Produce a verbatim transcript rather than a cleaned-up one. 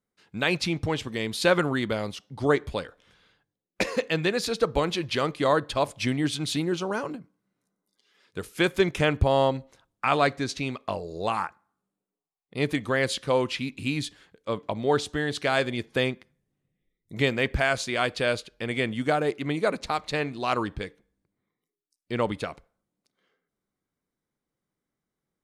nineteen points per game, seven rebounds, great player. And then it's just a bunch of junkyard, tough juniors and seniors around him. They're fifth in KenPom. I like this team a lot. Anthony Grant's coach. He, he's a, a more experienced guy than you think. Again, they passed the eye test. And again, you got a, I mean, you got a top ten lottery pick in Obi Toppin.